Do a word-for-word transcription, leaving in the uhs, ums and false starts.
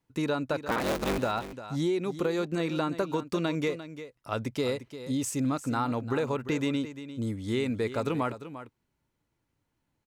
ತೀರಂತ ಕಾಯೋದ್ರಿಂದ ಏನು ಪ್ರಯೋಜನ ಇಲ್ಲ ಅಂತ ಗೊತ್ತು ನಂಗೆ. ಅದ್ಕೆ ಈ ಸಿನಿಮಾಕ್ ನಾನೊಬ್ಳೇ ಹೊರಟಿದೀನಿ. ನೀವ್ ಏನ್ ಬೇಕಾದ್ರೂ ಮಾಡ್.